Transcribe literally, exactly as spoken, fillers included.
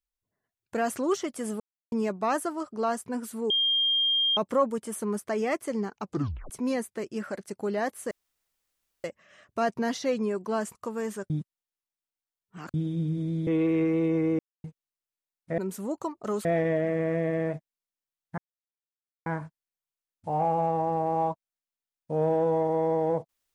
Прослушайте звучание базовых гласных звуков. Попробуйте самостоятельно определить место их артикуляции по отношению к гласного языка звуком русского.